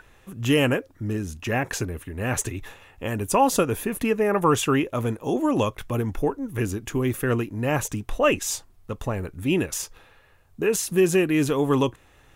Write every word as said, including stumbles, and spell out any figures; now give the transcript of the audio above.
Janet, Miz Jackson if you're nasty, and it's also the fiftieth anniversary of an overlooked but important visit to a fairly nasty place, the planet Venus. This visit is overlooked